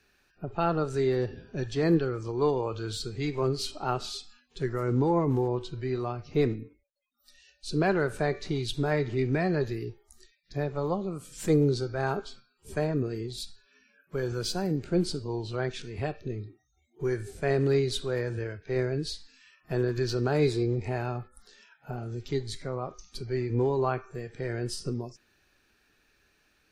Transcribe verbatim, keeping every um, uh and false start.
A part of the agenda of the Lord is that he wants us to grow more and more to be like him. As a matter of fact, he's made humanity to have a lot of things about families where the same principles are actually happening with families where there are parents, and it is amazing how uh, the kids grow up to be more like their parents than what